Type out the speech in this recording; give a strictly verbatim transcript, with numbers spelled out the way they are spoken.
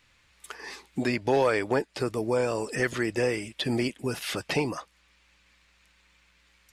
The boy went to the well every day to meet with Fatima.